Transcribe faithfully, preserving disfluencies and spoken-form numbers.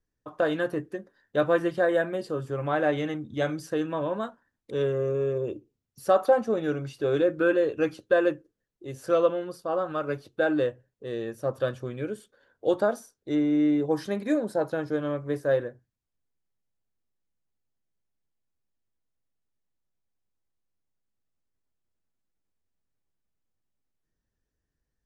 Hatta inat ettim. Yapay zekayı yenmeye çalışıyorum. Hala yene, yenmiş sayılmam ama e, satranç oynuyorum işte öyle. Böyle rakiplerle e, sıralamamız falan var. Rakiplerle e, satranç oynuyoruz. O tarz. E, hoşuna gidiyor mu satranç oynamak vesaire?